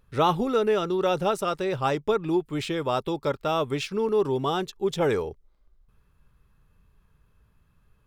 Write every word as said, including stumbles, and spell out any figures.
રાહુલ અને અનુરાધા સાથે હાઈપરલૂપ વિશે વાતો કરતા વિષ્ણુનો રોમાંચ ઊછળ્યો.